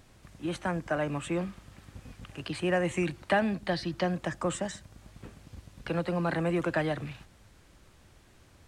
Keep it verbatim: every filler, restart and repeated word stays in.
Y es tanta la emoción que quisiera decir tantas y tantas cosas que no tengo más remedio que callarme.